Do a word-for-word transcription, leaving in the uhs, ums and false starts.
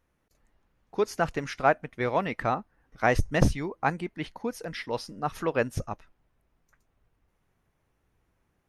Kurz nach dem Streit mit Veronica reist Matthew angeblich kurzentschlossen nach Florenz ab.